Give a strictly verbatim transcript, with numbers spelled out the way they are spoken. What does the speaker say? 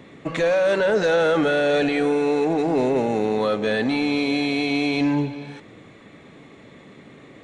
كان ذا مال وبنين